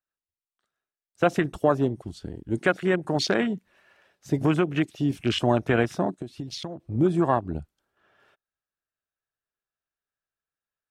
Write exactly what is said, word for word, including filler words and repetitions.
Ça, c'est le troisième conseil. Le quatrième conseil, c'est que vos objectifs ne sont intéressants que s'ils sont mesurables.